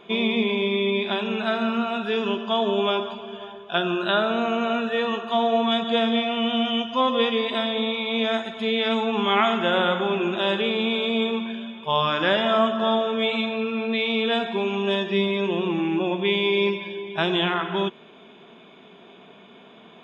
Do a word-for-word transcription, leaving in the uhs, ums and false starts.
أن أنذر قومك أن أنذر قومك من قبل أن يأتيهم عذاب أليم قال يا قوم إني لكم نذير مبين أن اعبدوا